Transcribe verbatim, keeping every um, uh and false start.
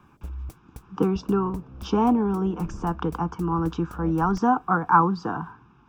There is no generally accepted etymology for Yaoza or Aoza.